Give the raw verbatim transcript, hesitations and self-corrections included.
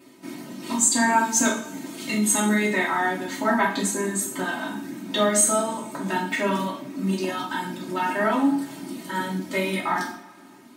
I'll start off. So, in summary, there are the four rectuses: the dorsal, ventral, medial, and lateral, and they are